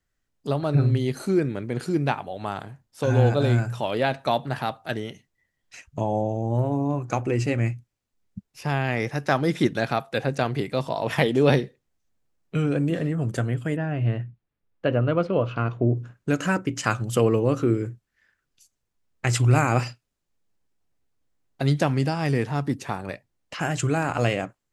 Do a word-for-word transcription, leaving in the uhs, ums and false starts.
แล้วมันมีคลื่นเหมือนเป็นคลื่นดาบออกมาโซอ่าโลก็เลอ่ายขออนุญาตก๊อปนะครับอันนี้อ๋อก๊อปเลยใช่ไหมใช่ถ้าจำไม่ผิดนะครับแต่ถ้าจำผิดก็ขออภัยด้วยเอออันนี้อันนี้ผมจำไม่ค่อยได้แฮะแต่จำได้ว่าสู้กับคาคุแล้วท่าปิดฉากของโซโลก็คืออาชูล่าปะอันนี้จำไม่ได้เลยถ้าปิดฉากแหละท่าอาชูล่าอะไรอะ